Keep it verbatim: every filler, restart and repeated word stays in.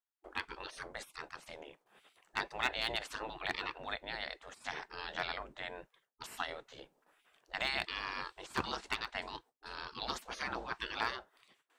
agak ngesampai ke sini. Dan kemudian ia disambung oleh anak muridnya yaitu Syekh uh, Jalaluddin As-Sayuti. Jadi uh, insya Allah kita akan tengok uh, Allah Subhanahu Wa Taala